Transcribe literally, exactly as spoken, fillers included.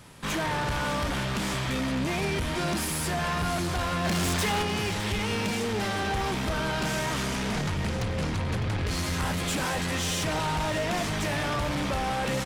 Drown beneath the sound that's taking over. I've tried to shut it down, but it